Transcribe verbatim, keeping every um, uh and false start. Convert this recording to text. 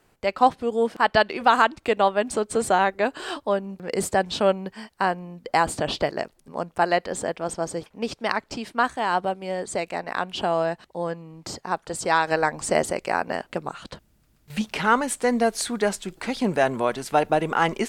Der Kochberuf hat dann überhand genommen sozusagen und ist dann schon an erster Stelle. Und Ballett ist etwas, was ich nicht mehr aktiv mache, aber mir sehr gerne anschaue und habe das jahrelang sehr, sehr gerne gemacht. Wie kam es denn dazu, dass du Köchin werden wolltest? Weil bei dem einen ist